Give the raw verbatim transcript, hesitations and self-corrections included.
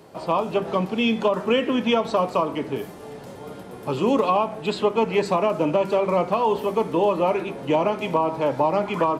साल जब company incorporate हुई थी आप सात साल के थे हजूर, आप जिस वक्त ये सारा धंधा चल रहा था उस वक्त दो हज़ार ग्यारह की बात है, बारह की बात